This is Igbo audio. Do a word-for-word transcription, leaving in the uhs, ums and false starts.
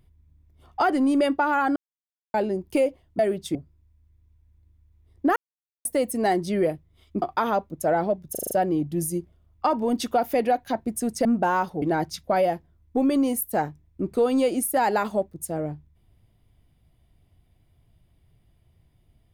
Ọ dị n'ime mpaghara North Central nke mba Eritrea. N'agbanyeghị na steeti Naịjirịa nke ahọpụtara ahọpụta na-eduzi, ọ bụ nchịkwa Federal Capital Territory mba ahụ na-achịkwa ya bụ minista nke onye isi ala họpụtara.